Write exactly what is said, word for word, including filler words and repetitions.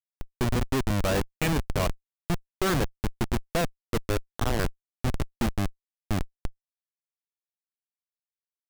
by Amazon furnace with the success of their iron